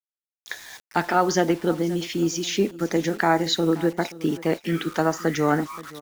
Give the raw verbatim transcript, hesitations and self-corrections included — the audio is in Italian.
A causa dei problemi fisici, poté giocare solo due partite in tutta la stagione.